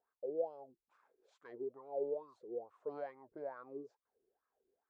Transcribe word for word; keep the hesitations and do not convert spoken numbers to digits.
or steady blows or frying pans.